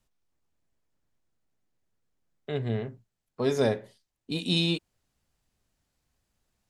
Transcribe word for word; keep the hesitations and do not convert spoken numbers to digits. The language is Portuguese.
Uhum. Pois é. E,